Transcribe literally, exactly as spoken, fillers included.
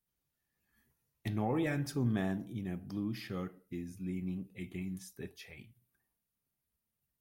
An oriental man in a blue shirt is leaning against a chain.